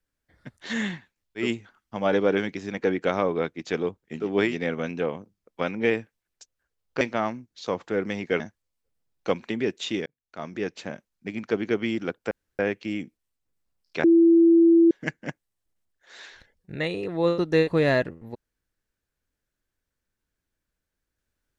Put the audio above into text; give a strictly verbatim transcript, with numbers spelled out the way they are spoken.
तो भाई, हमारे बारे में किसी ने कभी कहा होगा कि चलो तो वही इंजीनियर बन जाओ, बन गए। कई काम सॉफ्टवेयर में ही करें, कंपनी भी अच्छी है, काम भी अच्छा है, लेकिन कभी कभी लगता है कि क्या। नहीं वो तो देखो यार,